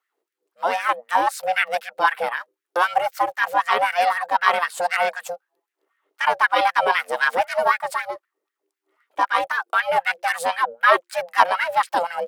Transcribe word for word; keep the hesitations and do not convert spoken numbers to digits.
म यहाँ दस मिनेटदेखि पर्खेर अमृतसरतर्फ जाने रेलहरूका बारेमा सोधिरहेको छु, तर तपाईले त मलाई जवाफै दिनुभएको छैन। तपाई त अन्य व्यक्तिहरूसँग बातचित गर्नमै व्यस्त हुनुहुन्छ।